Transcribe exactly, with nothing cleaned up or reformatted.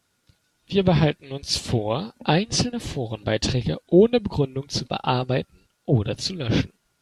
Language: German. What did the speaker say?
Wir behalten uns vor, einzelne Forenbeiträge ohne Begründung zu bearbeiten oder zu löschen.